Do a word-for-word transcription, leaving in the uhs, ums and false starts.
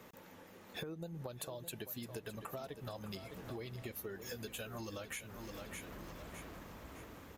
Hillman went on to defeat the Democratic nominee, Wayne Gifford, in the general election.